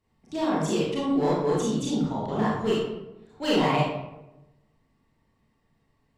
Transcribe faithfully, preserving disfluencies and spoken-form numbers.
第二届中国国际进口博览会，未来